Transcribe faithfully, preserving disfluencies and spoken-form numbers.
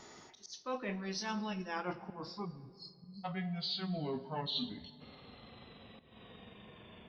spoken resembling that of Corfubus, having this similar prosody.